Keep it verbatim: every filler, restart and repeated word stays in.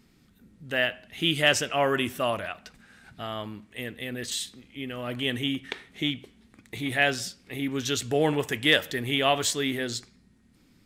that he hasn't already thought out. Um, and, and it's, you know, again, he, he, he has, he was just born with a gift, and he obviously has